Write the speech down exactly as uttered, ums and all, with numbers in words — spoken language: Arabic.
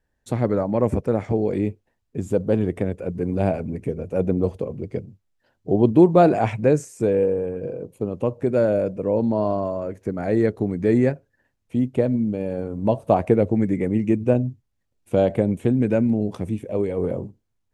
صاحب العمارة، فطلع هو ايه، الزبال اللي كانت تقدم لها قبل كده، تقدم لاخته قبل كده. وبتدور بقى الاحداث آه، في نطاق كده دراما اجتماعية كوميدية، في كام آه، مقطع كده كوميدي جميل جدا. فكان فيلم دمه خفيف قوي قوي قوي.